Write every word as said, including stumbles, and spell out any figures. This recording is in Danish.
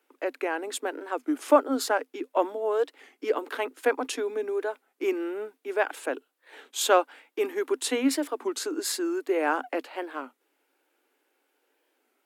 at gerningsmanden har befundet sig i området i omkring femogtyve minutter inden i hvert fald. Så en hypotese fra politiets side, det er, at han har